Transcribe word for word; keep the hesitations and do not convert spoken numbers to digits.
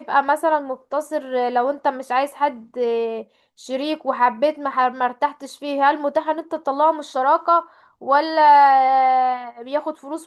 يبقى مثلا مقتصر، لو انت مش عايز حد شريك وحبيت ما ح- ما ارتحتش فيه، هل متاح ان انت تطلعه من الشراكة، ولا بياخد فلوس